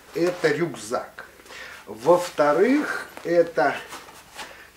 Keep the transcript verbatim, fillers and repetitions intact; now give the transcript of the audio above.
это рюкзак. Во-вторых, это